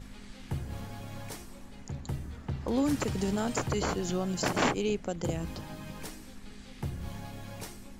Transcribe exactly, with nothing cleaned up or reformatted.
лунтик двенадцатый сезон все серии подряд.